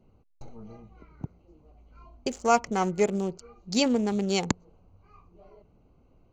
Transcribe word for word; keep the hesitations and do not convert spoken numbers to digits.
и флаг нам вернуть, гимн мне.